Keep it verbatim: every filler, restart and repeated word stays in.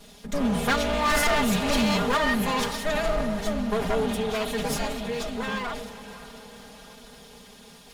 Someone else was true.